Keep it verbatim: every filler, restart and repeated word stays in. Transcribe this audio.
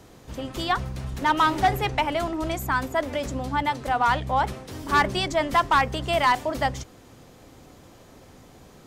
किया। नामांकन से पहले उन्होंने सांसद बृजमोहन अग्रवाल और भारतीय जनता पार्टी के रायपुर दक्षिण